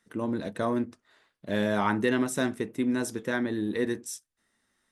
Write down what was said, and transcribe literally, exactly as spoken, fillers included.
لهم الاكونت. آه، عندنا مثلا في التيم ناس بتعمل الايديتس،